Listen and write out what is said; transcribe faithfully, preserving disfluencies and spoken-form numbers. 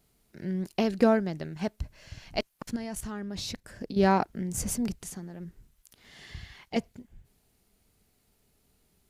ev görmedim. Hep etrafına ya sarmaşık ya sesim gitti sanırım. Et,